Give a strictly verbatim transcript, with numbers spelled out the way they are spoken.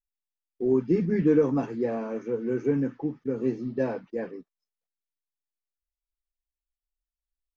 Au début de leur mariage, le jeune couple résida à Biarritz.